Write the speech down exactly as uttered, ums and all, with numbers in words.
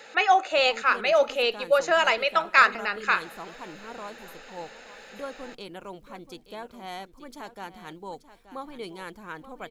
ไม่โอเคค่ะไม่โอเคกิฟต์วอเชอร์อะไรไม่ต้องการทั้งนั้นค่ะสองพันห้าร้อยหกสิบหกโดยพลเอกณรงค์พันธ์จิตแก้วแท้ผู้บัญชาการทหารบกมอบให้หน่วยงานทหารทั่วประเทศ